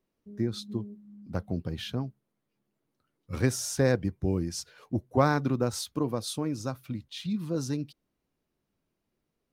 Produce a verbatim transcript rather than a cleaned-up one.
Texto da compaixão. Recebe, pois, o quadro das provações aflitivas em que